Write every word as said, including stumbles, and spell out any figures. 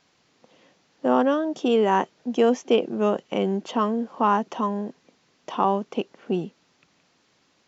Lorong Kilat Gilstead Road and Chong Hua Tong Tou Teck Hwee